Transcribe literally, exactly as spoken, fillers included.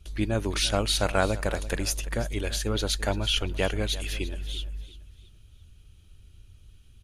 Espina dorsal serrada característica i les seves escames són llargues i fines.